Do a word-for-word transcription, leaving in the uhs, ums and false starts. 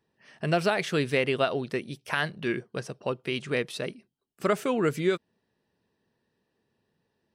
And there's actually very little that you can't do with a Podpage website. For a full review of